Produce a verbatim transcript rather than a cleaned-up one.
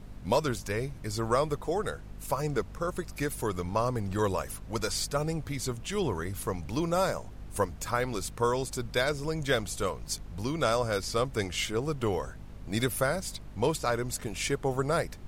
Mother's Day is around the corner. Find the perfect gift for the mom in your life with a stunning piece of jewelry from Blue Nile. From timeless pearls to dazzling gemstones, Blue Nile has something she'll adore. Need it fast? Most items can ship overnight.